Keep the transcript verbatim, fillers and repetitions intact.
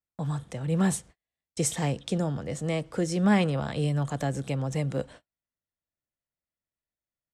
思っております。実際昨日もですね、くじまえには家の片付けも全部